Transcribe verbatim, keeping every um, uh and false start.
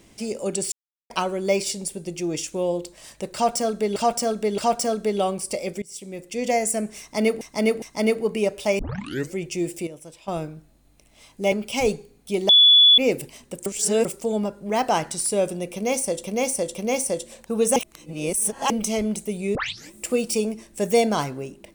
or destroy our relations with the Jewish world. The Kotel, be- Kotel, be- Kotel belongs to every stream of Judaism, and it and it and it will be a place where every Jew feels at home. Lemke Gilad Riv, the first former rabbi to serve in the Knesset, Knesset, Knesset, who was condemned the youth, tweeting, "For them I weep."